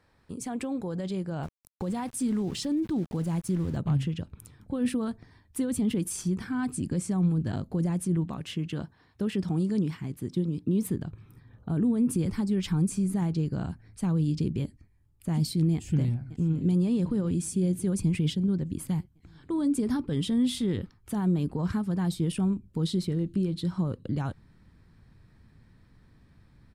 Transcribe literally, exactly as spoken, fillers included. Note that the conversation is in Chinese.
像中国的这个国家纪录深度国家纪录的保持者、嗯、或者说自由潜水其他几个项目的国家纪录保持者都是同一个女孩子，就 女, 女子的呃，陆文杰她就是长期在这个夏威夷这边在训练，训练对，嗯，每年也会有一些自由潜水深度的比赛。陆文杰他本身是在美国哈佛大学双博士学位毕业之后了